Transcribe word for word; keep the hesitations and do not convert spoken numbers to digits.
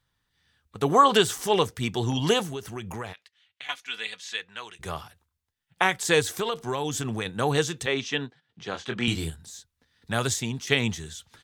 But the world is full of people who live with regret after they have said no to God. Acts says Philip rose and went, no hesitation, just obedience. Now the scene changes.